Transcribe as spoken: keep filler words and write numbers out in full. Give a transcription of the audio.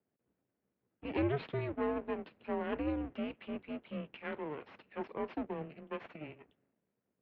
The industry-relevant palladium D P P P catalyst has also been investigated.